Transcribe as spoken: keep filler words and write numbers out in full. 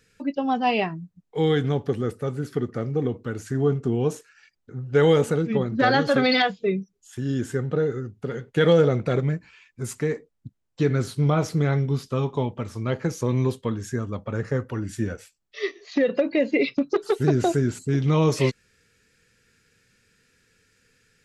Un poquito más allá. Uy, no, pues la estás disfrutando, lo percibo en tu voz. Debo de hacer el sí, comentario. Ya la terminaste. Sí, siempre quiero adelantarme. Es que quienes más me han gustado como personajes son los policías, la pareja de policías. Cierto que sí. Sí, sí, sí, no, sus